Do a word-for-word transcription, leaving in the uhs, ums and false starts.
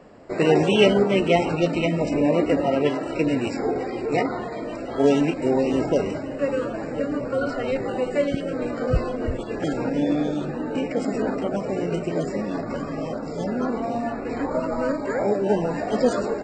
Pero el día lunes ya yo te llamo finalmente para ver qué me dice, ¿ya? O el, o el jueves. Pero yo no puedo salir porque acá le dije que me puedo. Tienes que hacer un trabajo de investigación. ¿No? Bueno, entonces...